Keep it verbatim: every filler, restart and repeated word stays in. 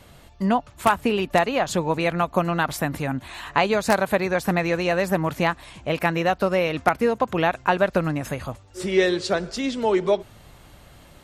no facilitaría su gobierno con una abstención. A ello se ha referido este mediodía desde Murcia el candidato del Partido Popular, Alberto Núñez Feijóo. Si el sanchismo y Vox